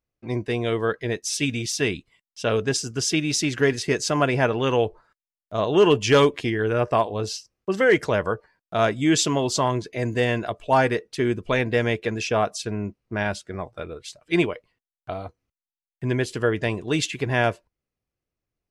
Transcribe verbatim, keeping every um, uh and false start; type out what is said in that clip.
thing over, and it's C D C. So this is the C D C's greatest hit. Somebody had a little a uh, little joke here that I thought was was very clever. Uh, used some old songs and then applied it to the pandemic and the shots and mask and all that other stuff. Anyway, uh, in the midst of everything, at least you can have